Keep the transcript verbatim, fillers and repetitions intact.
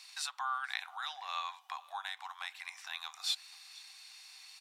is a bird and real love, but weren't able to make anything of the